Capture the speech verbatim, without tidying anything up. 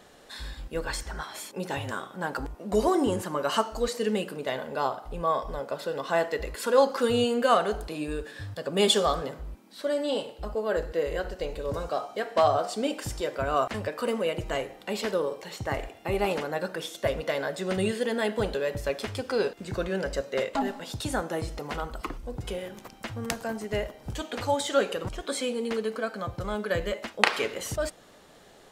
ヨガしてますみたいな、なんかご本人様が発行してるメイクみたいなのが今なんかそういうの流行ってて、それをクイーンガールっていうなんか名称があんねん。それに憧れてやっててんけど、なんかやっぱ私メイク好きやから、なんかこれもやりたい、アイシャドウを足したい、アイラインは長く引きたいみたいな自分の譲れないポイントがやってたら結局自己流になっちゃって、やっぱ引き算大事って学んだ。 OK、 こんな感じでちょっと顔白いけどちょっとシェーディングで暗くなったなぐらいで OK です。